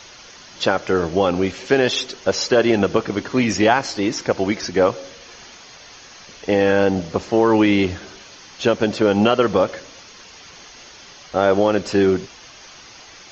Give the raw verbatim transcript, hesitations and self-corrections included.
chapter one. We finished a study in the book of Ecclesiastes a couple weeks ago. And before we jump into another book, I wanted to